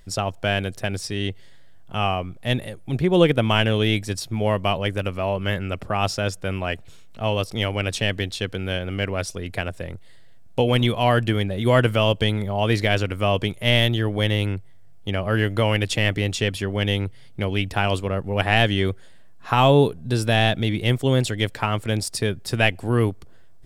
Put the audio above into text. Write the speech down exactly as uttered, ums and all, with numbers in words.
in South Bend and Tennessee. Um, and it, when people look at the minor leagues, it's more about like the development and the process than like, oh, let's, you know, win a championship in the, in the Midwest League kind of thing. But when you are doing that, you are developing, you know, all these guys are developing, and you're winning, you know, or you're going to championships, you're winning, you know, league titles, whatever, what have you. How does that maybe influence or give confidence to, to that group